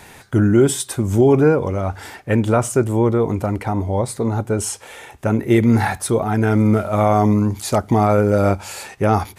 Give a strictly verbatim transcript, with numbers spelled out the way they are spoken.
gelöst wurde oder entlastet wurde. Und dann kam Horst und hat es dann eben zu einem, ähm, ich sag mal, äh, ja,